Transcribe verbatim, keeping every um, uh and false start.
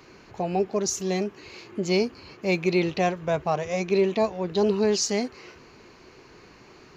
Comment করেছিলেন যে এই গ্রিলটার ব্যাপারে। এই গ্রিলটা ওজন হয়েছে